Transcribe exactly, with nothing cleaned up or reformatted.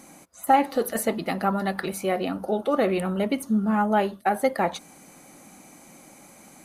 საერთო წესებიდან გამონაკლისი არიან კულტურები, რომლებიც მალაიტაზე გაჩნდნენ.